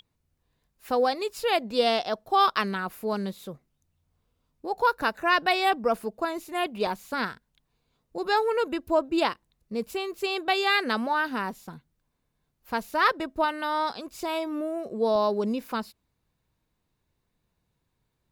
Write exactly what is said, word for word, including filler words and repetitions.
Fa w'ani kyerɛ deɛ ɛkɔ anafoɔ no so. Wokɔ kakra bɛyɛ borɔfo kwansin aduasa a, wobɛhunu bepɔ bi a ne tenten bɛyɛ anammɔn ahasa. Fa saa bepɔ no nkyɛn mu wɔ wo nifa so.